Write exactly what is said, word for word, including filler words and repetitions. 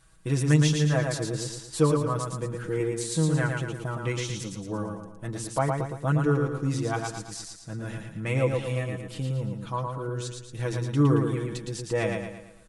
It is mentioned in Exodus, so it must have been created soon after the foundations of the world, and despite the thunder of ecclesiastics and the mailed hand of king and conquerors, it has endured even to this day.